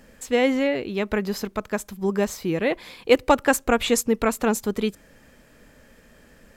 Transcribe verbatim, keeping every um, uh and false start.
связи, я продюсер подкастов «Благосферы». Это подкаст про общественное пространство третьего